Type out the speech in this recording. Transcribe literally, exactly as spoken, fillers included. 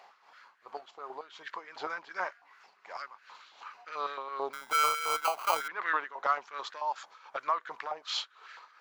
The ball's fell loose, he's put it into an empty net. Get over. And uh, like I say, we never really got going first half. Had no complaints.